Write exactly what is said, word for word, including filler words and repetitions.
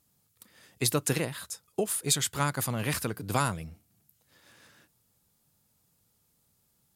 Is dat terecht of is er sprake van een rechterlijke dwaling?